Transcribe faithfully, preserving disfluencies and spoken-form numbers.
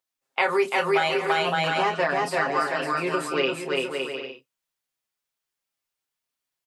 everything, everything might, might together and start working beautifully.